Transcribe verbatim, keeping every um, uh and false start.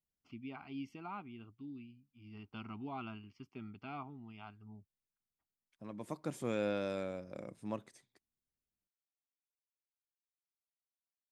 يبيع اي سلعة بياخدوه ي- يدربوه على السيستم بتاعهم ويعلموه. انا بفكر في في ماركتينج.